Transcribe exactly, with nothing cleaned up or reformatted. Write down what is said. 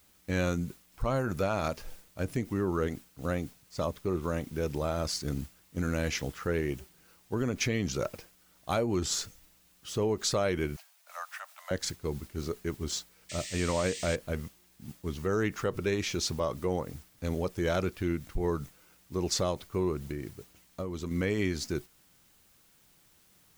And prior to that, I think we were ranked, ranked South Dakota was ranked dead last in international trade. We're going to change that. I was so excited at our trip to Mexico because it was, uh, you know, I, I, I was very trepidatious about going and what the attitude toward little South Dakota would be. But I was amazed at